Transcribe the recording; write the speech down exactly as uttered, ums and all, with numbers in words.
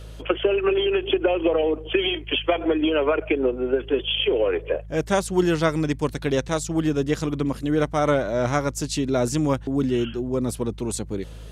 په سل میلیونه چې دا زراور سوي شپږ میلیونه ورکړي نو دلته څه غواړي تاسو ولې غږ نه دی پورته کړی تاسو ولې د دې خلکو د مخنیوي لپاره هغه څه چې لازم و ولې ونه سول تر اوسه پورې